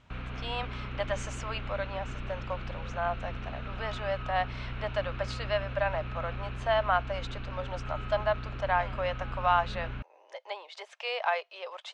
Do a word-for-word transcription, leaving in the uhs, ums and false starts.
Tím jdete se svojí porodní asistentkou, kterou znáte, které důvěřujete, jdete do pečlivě vybrané porodnice, máte ještě tu možnost nadstandardu, která jako je taková, že není vždycky a je určitě